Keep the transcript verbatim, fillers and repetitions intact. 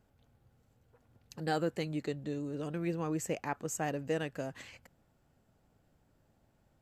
Another thing you can do is, the only reason why we say apple cider vinegar,